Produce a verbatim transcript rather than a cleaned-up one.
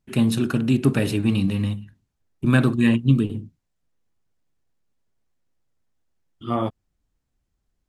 Cancel कर दी तो पैसे भी नहीं देने। मैं तो गया ही नहीं भाई। हाँ